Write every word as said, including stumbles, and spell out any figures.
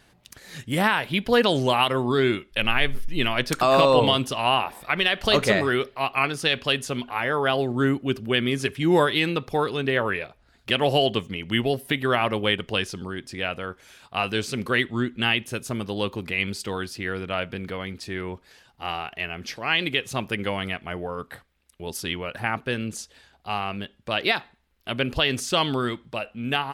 Yeah, he played a lot of Root, and I've, you know, I took a oh. couple months off. I mean, I played okay. some Root. Uh, honestly, I played some I R L Root with Wimmies. If you are in the Portland area, get a hold of me. We will figure out a way to play some Root together. Uh, there's some great Root nights at some of the local game stores here that I've been going to, uh, and I'm trying to get something going at my work. We'll see what happens. Um, but yeah, I've been playing some Root, but not